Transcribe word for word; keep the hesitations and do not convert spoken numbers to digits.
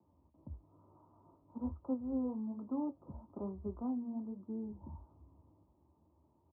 Расскажи анекдот про сжигание людей.